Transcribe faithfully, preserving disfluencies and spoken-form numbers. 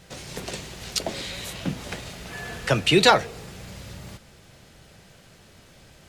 Computer.